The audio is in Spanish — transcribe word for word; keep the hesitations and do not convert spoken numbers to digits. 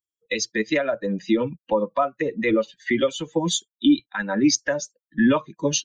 especial atención por parte de los filósofos y analistas lógicos